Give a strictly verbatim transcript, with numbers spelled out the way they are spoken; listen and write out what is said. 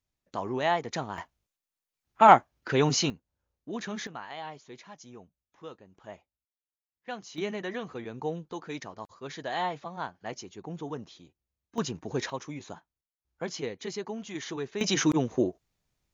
导入 A I 的障碍。二、可用性，无程式码 A I 随插即用 ，plug and play， 让企业内的任何员工都可以找到合适的 A I 方案来解决工作问题，不仅不会超出预算，而且这些工具是为非技术用户